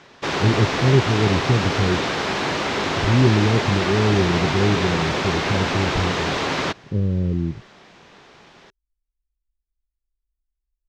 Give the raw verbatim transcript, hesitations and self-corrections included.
And it's funny for what he said because he and the Ultimate Warrior were the Blade Runners for the tag team partners. And